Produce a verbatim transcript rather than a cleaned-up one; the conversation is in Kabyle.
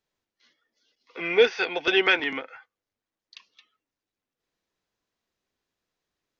Mmet, mḍel iman-im.